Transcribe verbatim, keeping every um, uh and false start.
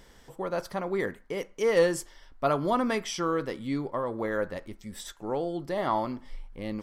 Before, that's kind of weird. It is, but I want to make sure that you are aware that if you scroll down in